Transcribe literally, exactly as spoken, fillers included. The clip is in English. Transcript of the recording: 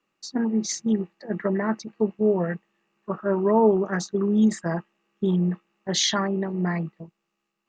She received a dramatic award for her role as Louisa in "A China Maiden".